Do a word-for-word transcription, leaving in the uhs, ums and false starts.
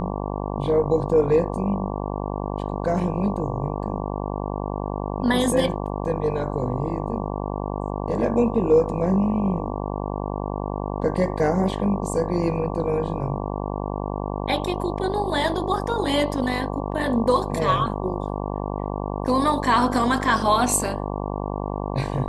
Já o Bortoleto, acho que o carro é muito ruim, cara. Não Mas consegue é- terminar a corrida. Ele é bom piloto, mas não. Qualquer carro acho que não consegue ir muito longe, não. É que a culpa não é do Bortoleto, né? A culpa é do É, carro. Aquilo não é um carro, aquilo é uma carroça.